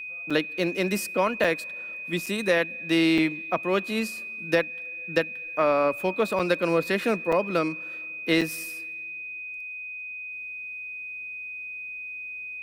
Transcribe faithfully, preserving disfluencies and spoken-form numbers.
like in, in this context, we see that the approaches that, that uh, focus on the conversational problem is